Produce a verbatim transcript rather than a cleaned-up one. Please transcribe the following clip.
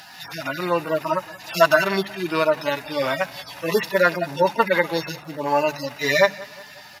Medal load रहा था साधारण मिट्टी द्वारा तैयार किया हुआ है। और इस तरह का बॉक्स अगर कोई बनवाना चाहते हैं